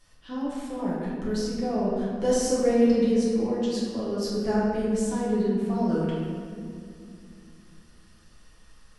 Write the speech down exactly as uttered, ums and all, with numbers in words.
How far could Percy go, thus arrayed in his gorgeous clothes, without being sighted and followed?